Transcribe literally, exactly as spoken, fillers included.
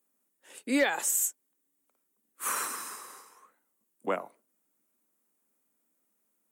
Yes! Well.